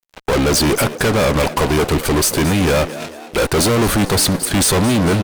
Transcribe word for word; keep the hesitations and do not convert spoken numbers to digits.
والذي أكد أن القضية الفلسطينية لا تزال في, في صميم